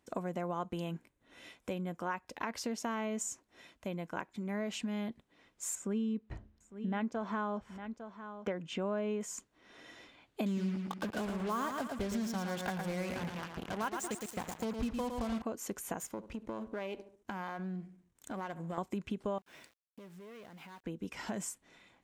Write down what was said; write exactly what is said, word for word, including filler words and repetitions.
over their well-being. They neglect exercise, they neglect nourishment, sleep, sleep mental health, mental health, their joys. And a lot of business owners are very unhappy. A lot of successful people, quote unquote, successful people, right? Um, a lot of wealthy people, they're very unhappy because